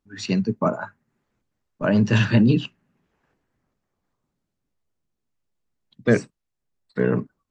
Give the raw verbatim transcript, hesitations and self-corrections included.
suficiente para, para intervenir. Pero, pero